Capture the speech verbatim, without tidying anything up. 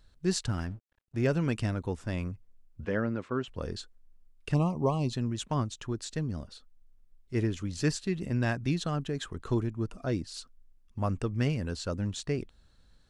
This time, the other mechanical thing, there in the first place, cannot rise in response to its stimulus. It is resisted in that these objects were coated with ice, month of May in a southern state.